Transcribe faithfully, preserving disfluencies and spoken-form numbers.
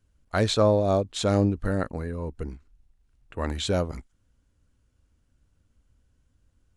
I sell out, sound apparently open. twenty-seven.